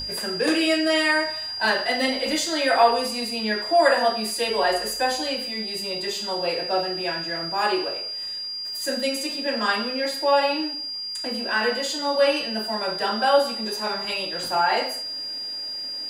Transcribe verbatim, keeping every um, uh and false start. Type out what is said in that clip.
Get some booty in there. Um, and then additionally, you're always using your core to help you stabilize, especially if you're using additional weight above and beyond your own body weight. Some things to keep in mind when you're squatting: if you add additional weight in the form of dumbbells, you can just have them hang at your sides.